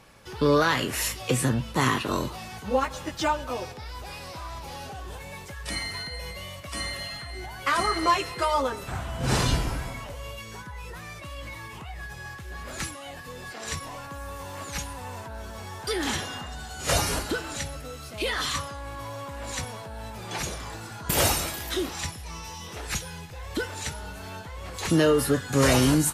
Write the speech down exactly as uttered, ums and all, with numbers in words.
Life is a battle. Watch the jungle. Our might golem. Those with brains